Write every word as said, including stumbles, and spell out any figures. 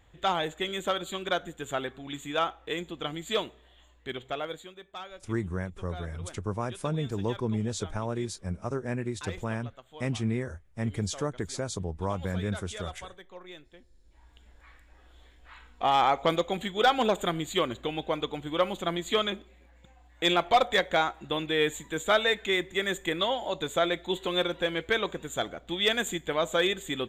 ventaja es que en esa versión gratis te sale publicidad en tu transmisión, pero está la versión de paga. Three grant programs to provide funding to local municipalities and other entities to plan, engineer, and construct accessible broadband infrastructure. Uh, cuando configuramos las transmisiones, como cuando configuramos transmisiones, en la parte acá, donde si te sale que tienes que no, o te sale Custom R T M P, lo que te salga. Tú vienes y te vas a ir, si lo